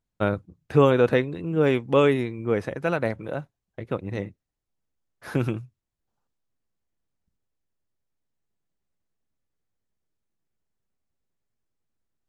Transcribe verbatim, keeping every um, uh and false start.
Ờ, thường thì tôi thấy những người bơi thì người sẽ rất là đẹp nữa, thấy kiểu như thế.